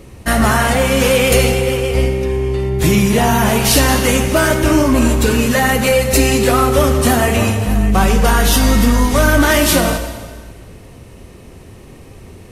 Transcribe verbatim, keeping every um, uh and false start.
দেখবা তুমি চইলা গেছি জগৎ ছাড়ি, পাইবা শুধু আমায় সব